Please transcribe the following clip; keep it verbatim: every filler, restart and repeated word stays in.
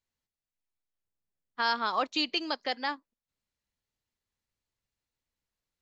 हाँ हाँ, और चीटिंग मत करना।